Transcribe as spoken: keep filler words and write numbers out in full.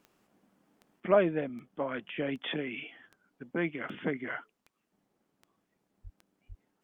Play them by J T, The Bigger Figure.